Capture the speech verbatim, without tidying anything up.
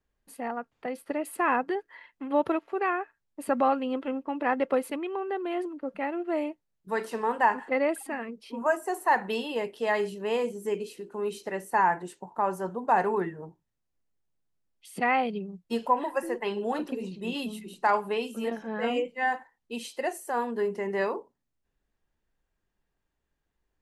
Se ela tá estressada, vou procurar essa bolinha pra me comprar. Depois você me manda mesmo, que eu quero ver. Vou te mandar. Interessante. Você sabia que às vezes eles ficam estressados por causa do barulho? Sério? E como você tem Não muitos acredito. bichos, talvez isso Aham. esteja estressando, entendeu?